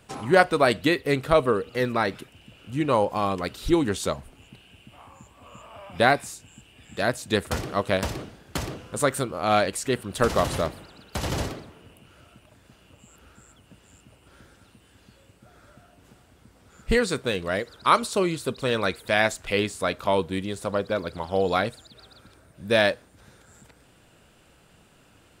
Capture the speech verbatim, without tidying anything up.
you have to like get in cover and like, you know, uh, like heal yourself. That's that's different. Okay, that's like some uh, Escape from Tarkov stuff. Here's the thing, right? I'm so used to playing like fast-paced, like Call of Duty and stuff like that, like my whole life, that